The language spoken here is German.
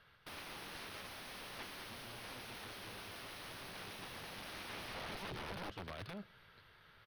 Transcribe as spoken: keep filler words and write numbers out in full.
So weiter.